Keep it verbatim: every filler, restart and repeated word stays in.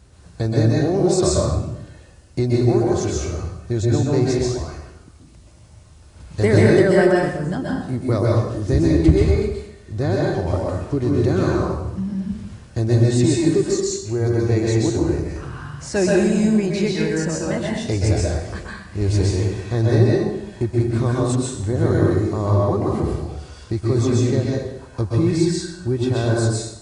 And then, and then all of a sudden, in the, in the orchestra, there's, there's no bass line. They're, they're, they're like, like no. Well, well, then you take that part, put it down, mm-hmm. and then you see it fits where the bass would have been. So, so you rejigger it so it matches. Exactly. Exactly. And then it becomes very uh, wonderful, because you get a piece which has